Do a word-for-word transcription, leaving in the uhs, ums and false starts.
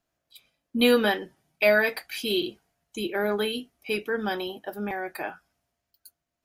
Newman, Eric P. "The Early Paper Money of America".